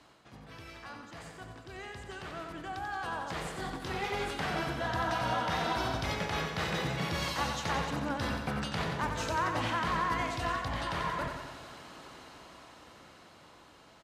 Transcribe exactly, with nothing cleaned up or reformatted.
I'm just a prisoner of love. Just a prisoner of love. I've tried to run, I've tried to hide.